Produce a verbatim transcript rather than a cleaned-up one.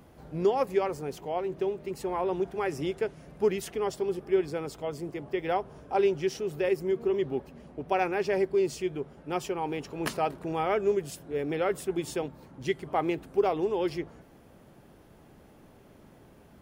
nove horas na escola, então tem que ser uma aula muito mais rica, por isso que nós estamos priorizando as escolas em tempo integral, além disso os dez mil Chromebook. O Paraná já é reconhecido nacionalmente como um estado com maior número de, é, melhor distribuição de equipamento por aluno, hoje